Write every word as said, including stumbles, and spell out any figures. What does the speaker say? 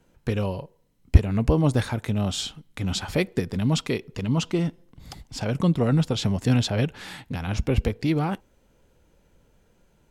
pero, pero no podemos dejar que nos, que nos afecte. Tenemos que, tenemos que saber controlar nuestras emociones, saber ganar perspectiva